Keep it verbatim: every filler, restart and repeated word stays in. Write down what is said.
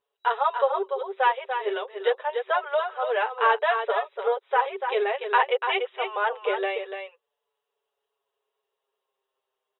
अहाँ बहुत उत्साहित भेलहुँ जखन सब लोग हमरा आदर सँ प्रोत्साहित केलनि आ एतेक सम्मान केलनि।